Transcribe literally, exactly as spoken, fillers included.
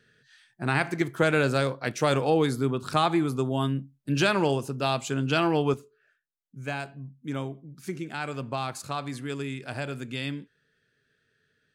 And I have to give credit, as I, I try to always do, but Chavi was the one, in general with adoption, in general with that, you know, thinking out of the box. Chavi's really ahead of the game.